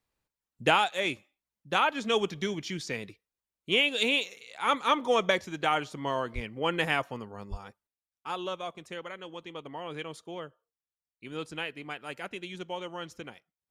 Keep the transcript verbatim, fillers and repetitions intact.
Do- hey, Dodgers know what to do with you, Sandy. He ain't. He, I'm. I'm going back to the Dodgers tomorrow again. One and a half on the run line. I love Alcantara, but I know one thing about the Marlins: they don't score. Even though tonight they might like. I think they use up all their runs tonight.